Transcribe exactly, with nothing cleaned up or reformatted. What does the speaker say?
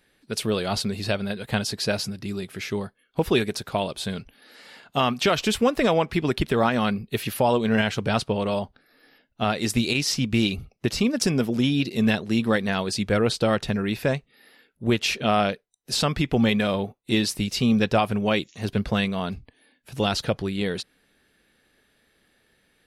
That's really awesome that he's having that kind of success in the D-League for sure. Hopefully he'll get a call up soon. Um, Josh, just one thing I want people to keep their eye on if you follow international basketball at all uh, is the A C B. The team that's in the lead in that league right now is Iberostar Tenerife, which uh, some people may know is the team that Davin White has been playing on for the last couple of years.